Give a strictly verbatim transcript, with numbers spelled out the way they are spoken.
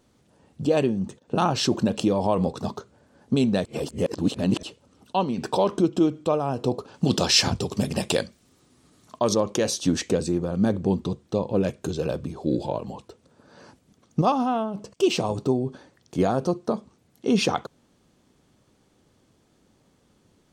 Gyerünk, lássuk neki a halmoknak. Mindenki egyet úgy menni. Amint karkötőt találtok, mutassátok meg nekem. Azzal kesztyűs kezével megbontotta a legközelebbi hóhalmot. Na hát, kis autó, kiáltotta, és zsák